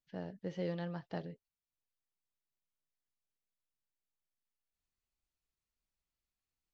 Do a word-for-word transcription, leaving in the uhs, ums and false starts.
O sea, desayunar más tarde.